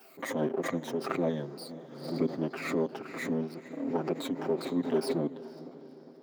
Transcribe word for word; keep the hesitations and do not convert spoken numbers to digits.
Try open source clients, but make sure to choose one that supports replace mode.